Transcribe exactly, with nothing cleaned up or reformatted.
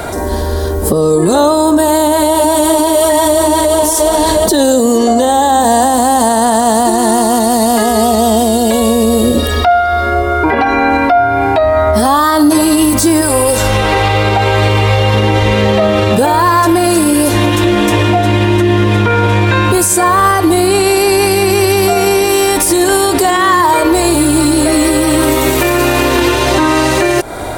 for romance tonight. I need you by me, beside me, to guide me.